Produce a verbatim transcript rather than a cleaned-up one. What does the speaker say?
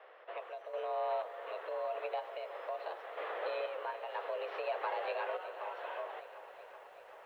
Por ejemplo, tú no, no tú olvidaste cosas y marcan la policía para llegar a una información.